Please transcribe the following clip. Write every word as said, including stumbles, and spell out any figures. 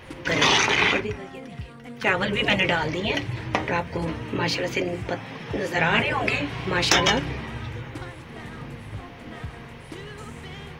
अभी तक ये देखिए चावल भी मैंने डाल दिए हैं और आपको माशाल्लाह से नज़र आ रहे होंगे माशाल्लाह।